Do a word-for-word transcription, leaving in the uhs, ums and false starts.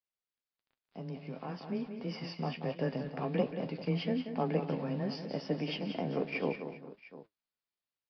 And if you ask me, this is much better than public education, public awareness, exhibition, and roadshow.